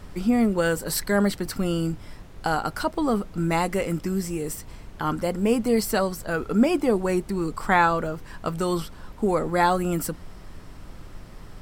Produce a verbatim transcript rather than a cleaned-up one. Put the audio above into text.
The hearing was a skirmish between uh, a couple of MAGA enthusiasts um, that made themselves uh, made their way through a crowd of, of those who were rallying support